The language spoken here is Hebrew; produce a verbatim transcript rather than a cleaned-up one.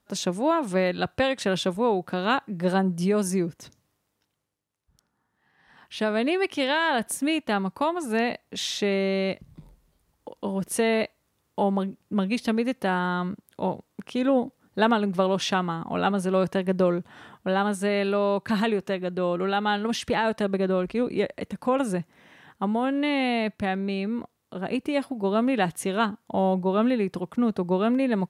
השבוע, ולפרק של השבוע הוא קרא גרנדיוזיות. עכשיו, אני מכירה על עצמי את המקום הזה, שרוצה, או מרגיש תמיד את ה... או כאילו, למה אני כבר לא שמה, או למה זה לא יותר גדול, או למה זה לא קהל יותר גדול, או למה אני לא משפיעה יותר בגדול, כאילו, את הכל הזה. המון uh, פעמים ראיתי איך הוא גורם לי לעצירה, או גורם לי להתרוקנות, או גורם לי למק...